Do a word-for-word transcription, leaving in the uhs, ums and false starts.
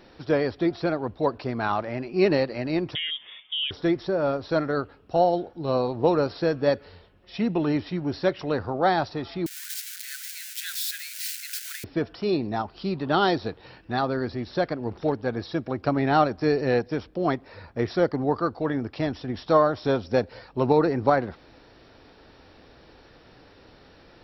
Tuesday, a state Senate report came out, and in it, and into State uh, Senator Paul LaVota said that she believes she was sexually harassed as she was in Jeff City in twenty fifteen. Now, he denies it. Now, there is a second report that is simply coming out at, th at this point. A second worker, according to the Kansas City Star, says that LaVota invited